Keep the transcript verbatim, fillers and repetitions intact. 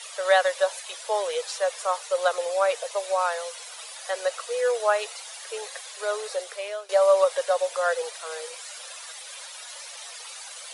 The rather dusky foliage sets off the lemon white of the wild, and the clear white, pink, rose, and pale yellow of the double guarding pines.